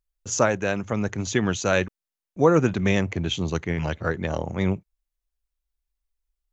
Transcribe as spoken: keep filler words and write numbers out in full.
side then, from the consumer side, what are the demand conditions looking like right now? I mean,